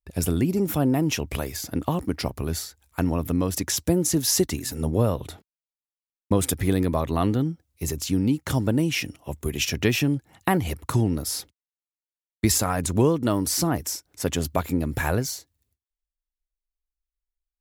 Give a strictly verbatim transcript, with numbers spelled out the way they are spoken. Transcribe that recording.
As the leading financial place and art metropolis, and one of the most expensive cities in the world. Most appealing about London is its unique combination of British tradition and hip coolness. Besides world-known sites such as Buckingham Palace,